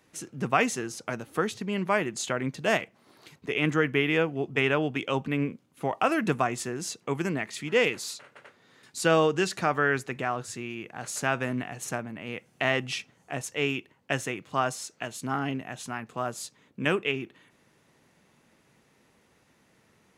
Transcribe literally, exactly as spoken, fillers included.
Devices are the first to be invited starting today. The Android beta will, beta will be opening for other devices over the next few days. So this covers the Galaxy S seven, S seven Edge, S eight, S eight Plus, S nine, S nine Plus, Note eight,